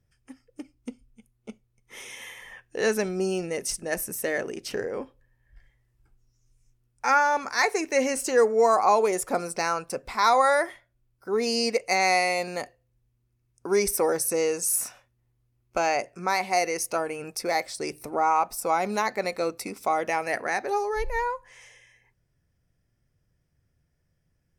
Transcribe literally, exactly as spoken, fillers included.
It doesn't mean it's necessarily true. Um, I think the history of war always comes down to power, greed, and resources. But my head is starting to actually throb, so I'm not going to go too far down that rabbit hole right now.